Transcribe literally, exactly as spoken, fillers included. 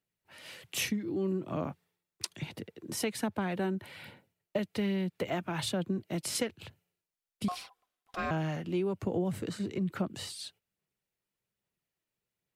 tyven og sexarbejderen, at øh, det er bare sådan, at selv de, der lever på overførselsindkomst,